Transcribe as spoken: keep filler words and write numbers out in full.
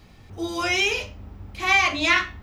อุ๊ยแค่เนี้ย